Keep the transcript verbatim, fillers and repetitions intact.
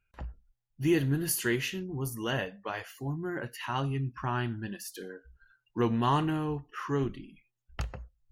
The administration was led by former Italian Prime Minister Romano Prodi.